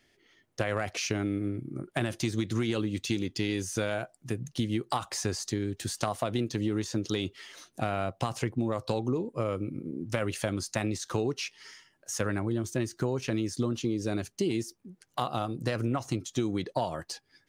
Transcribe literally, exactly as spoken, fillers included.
direction, N F Ts with real utilities uh, that give you access to, to stuff. I've interviewed recently uh, Patrick Muratoglu, um, very famous tennis coach, Serena Williams tennis coach, and he's launching his N F Ts. Uh, um, they have nothing to do with art.